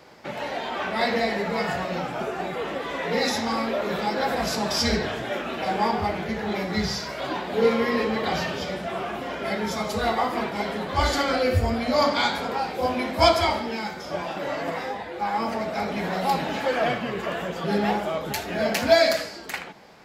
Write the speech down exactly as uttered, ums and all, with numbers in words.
Right there, you go for it. This man, if I ever succeed, I want for the people like this, we really make a succeed. And Mister Troy, I want to thank you personally from your heart, from the bottom of my heart. I want to thank you for that. You know, the place